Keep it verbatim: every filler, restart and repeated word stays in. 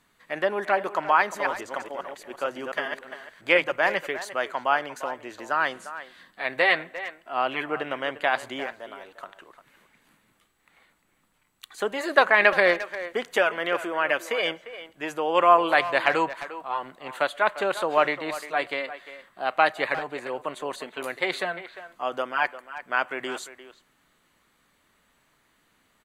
And then we'll try to combine some of these components, because you can get the benefits by combining some of these designs, and then a little bit in the Memcached, and then I'll conclude. So this is the kind of a picture many of you might have seen. This is the overall, like the Hadoop um, infrastructure. So what it is, like a Apache Hadoop is an open source implementation of the Mac MapReduce